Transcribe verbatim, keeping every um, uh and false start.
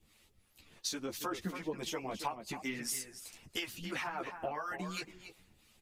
So the first group of people in this room I want to talk to is if you have already